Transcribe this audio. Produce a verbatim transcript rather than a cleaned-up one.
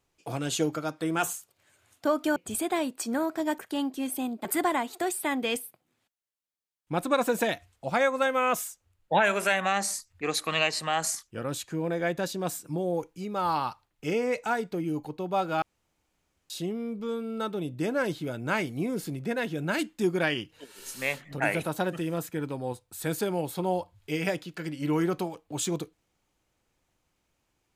お話を伺っています。東京次世代知能科学研究センター松原仁さんです。松原先生、おはようございます。おはようございます。よろしくお願いします。よろしくお願いいたします。もう今 エーアイ という言葉が新聞などに出ない日はない、ニュースに出ない日はないっていうぐらい取り沙汰されていますけれども、はい、先生もその エーアイ きっかけにいろいろとお仕事